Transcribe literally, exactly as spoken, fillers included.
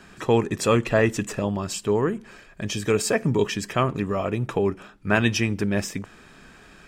called It's Okay to Tell My Story. And she's got a second book she's currently writing called Managing Domestic.